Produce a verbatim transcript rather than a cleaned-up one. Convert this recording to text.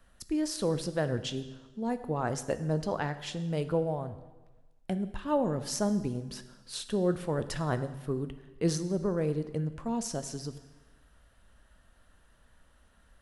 be a source of energy, likewise that mental action may go on. And the power of sunbeams, stored for a time in food, is liberated in the processes of